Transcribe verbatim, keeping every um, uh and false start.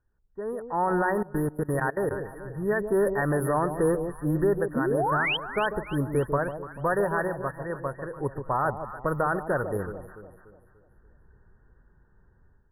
कई ऑनलाइन बेचने वाले जियां के अमेज़ॉन से ईबे दुकानें का घट कीमते पर बड़े हारे बखरे बखरे उत्पाद प्रदान कर दे।